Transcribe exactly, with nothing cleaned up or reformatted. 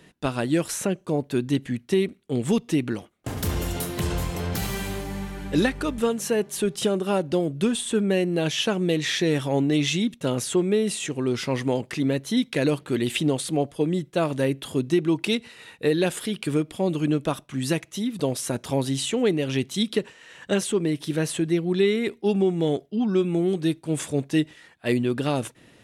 Par ailleurs, cinquante députés ont voté blanc. La COP vingt-sept se tiendra dans deux semaines à Sharm el-Cheikh en Égypte, un sommet sur le changement climatique. Alors que les financements promis tardent à être débloqués, l'Afrique veut prendre une part plus active dans sa transition énergétique. Un sommet qui va se dérouler au moment où le monde est confronté à une grave